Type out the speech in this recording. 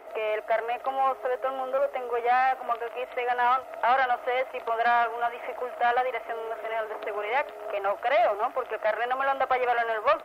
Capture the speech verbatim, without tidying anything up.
Que el carnet, como sabe todo el mundo, lo tengo ya, como que aquí se ganado. Ahora no sé si podrá alguna dificultad la Dirección Nacional de Seguridad, que no creo, ¿no? Porque el carnet no me lo anda para llevarlo en el bolso.